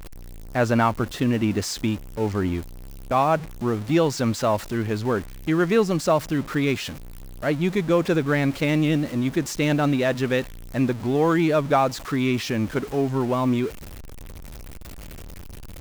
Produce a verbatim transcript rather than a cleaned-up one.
as an opportunity to speak over you. God reveals himself through his word. He reveals himself through creation, right? You could go to the Grand Canyon and you could stand on the edge of it, and the glory of God's creation could overwhelm you.